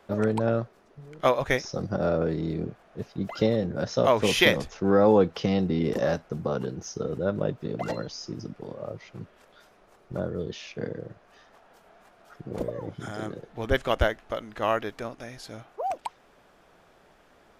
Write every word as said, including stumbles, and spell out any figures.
right now. Oh, okay. Somehow you, if you can, I saw oh, shit. throw a candy at the button, so that might be a more feasible option. Not really sure where he um, did it. Well, they've got that button guarded, don't they? So.